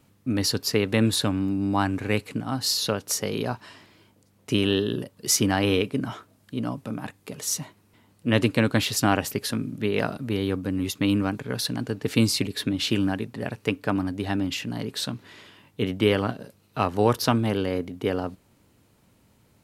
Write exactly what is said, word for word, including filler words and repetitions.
med så att säga vem som man räknas så att säga till sina egna i någon bemärkelse. Men jag tänker nu kanske snarast liksom via, via jobben just med invandrare och sådant, att det finns ju liksom en skillnad i det där. Tänker man att de här människorna är liksom, är de del av vårt samhälle, är de del av